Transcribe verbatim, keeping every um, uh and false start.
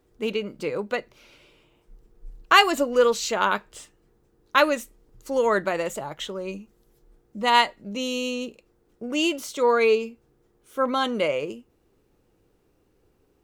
they didn't do. But I was a little shocked. I was floored by this, actually, that the lead story for Monday